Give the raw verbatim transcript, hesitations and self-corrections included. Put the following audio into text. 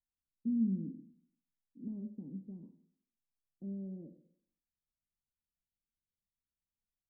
嗯，那我想一下，呃，